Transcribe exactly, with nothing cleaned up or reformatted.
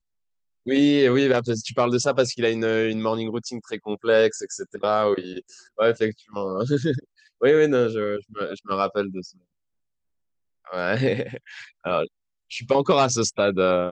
Oui, oui, bah, parce que tu parles de ça parce qu'il a une, une morning routine très complexe, et cetera. Oui, ouais, effectivement. Oui, oui, non, je, je me, je me rappelle de ça. Ouais. Alors, je suis pas encore à ce stade.